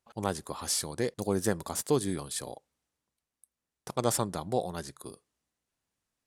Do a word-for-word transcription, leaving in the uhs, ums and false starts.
同じくはち勝で、残り全部勝つとじゅうよん勝。高田三段も同じく。